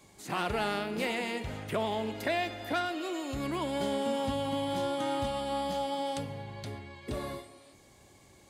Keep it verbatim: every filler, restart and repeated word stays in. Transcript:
사랑의 평택항으로